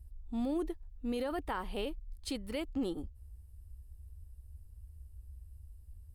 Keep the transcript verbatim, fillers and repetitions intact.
मूद मिरवताहे चिद्रेत्नीं।